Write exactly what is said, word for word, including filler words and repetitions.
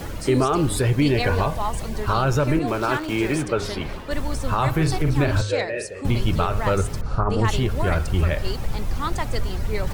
इमाम ज़हबी ने कहा, हाज़ा मिन मनाकिरिल बज़्ज़ी। हाफिज इब्न हजर ने ज़हबी की बात पर खामोशी इख्तियार की है।